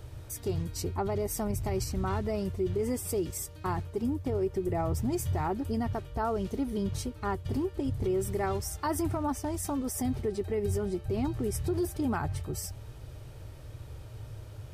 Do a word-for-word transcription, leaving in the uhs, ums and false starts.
quente. A variação está estimada entre dezesseis a trinta e oito graus no estado e na capital entre vinte a trinta e três graus. As informações são do Centro de Previsão de Tempo e Estudos Climáticos.